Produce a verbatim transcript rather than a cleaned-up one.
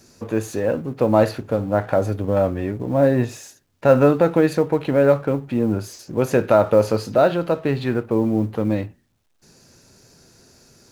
acontecendo, tô mais ficando na casa do meu amigo, mas tá dando pra conhecer um pouquinho melhor Campinas. Você tá pela sua cidade ou tá perdida pelo mundo também?